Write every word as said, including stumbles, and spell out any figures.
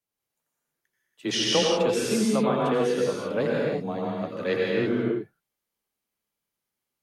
Chi's stopcha simplamaing esser a dret mumaint a dret lö.